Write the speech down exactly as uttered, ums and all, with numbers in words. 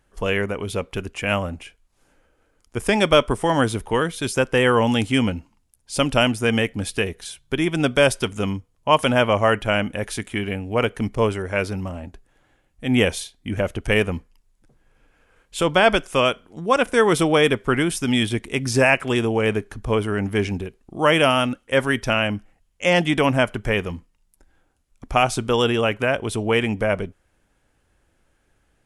player that was up to the challenge. The thing about performers, of course, is that they are only human. Sometimes they make mistakes, but even the best of them often have a hard time executing what a composer has in mind. And yes, you have to pay them. So Babbitt thought, what if there was a way to produce the music exactly the way the composer envisioned it, right on, every time, and you don't have to pay them? A possibility like that was awaiting Babbitt.